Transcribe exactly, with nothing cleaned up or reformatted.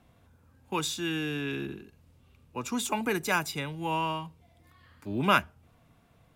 或是我出双倍的价钱，我不卖。